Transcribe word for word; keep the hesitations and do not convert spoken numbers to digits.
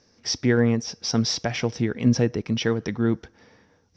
experience, some specialty or insight they can share with the group,